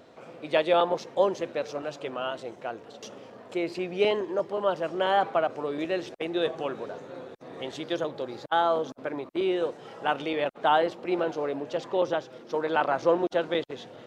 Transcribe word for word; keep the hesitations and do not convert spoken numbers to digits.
Y ya llevamos once personas quemadas en Caldas. Que si bien no podemos hacer nada para prohibir el expendio de pólvora en sitios autorizados, permitido, las libertades priman sobre muchas cosas, sobre la razón muchas veces,